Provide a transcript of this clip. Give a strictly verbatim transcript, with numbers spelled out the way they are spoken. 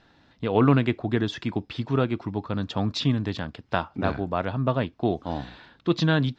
언론에게 고개를 숙이고 비굴하게 굴복하는 정치인은 되지 않겠다라고 네. 말을 한 바가 있고 어. 또 지난